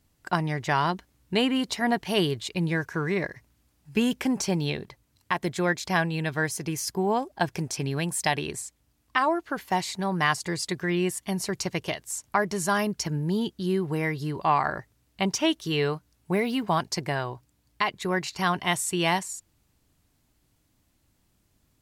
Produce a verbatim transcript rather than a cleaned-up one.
on your job, maybe turn a page in your career. Be continued at the Georgetown University School of Continuing Studies. Our professional master's degrees and certificates are designed to meet you where you are and take you where you want to go. At Georgetown S C S,